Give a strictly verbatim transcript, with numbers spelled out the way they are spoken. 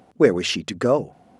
Where was she to go?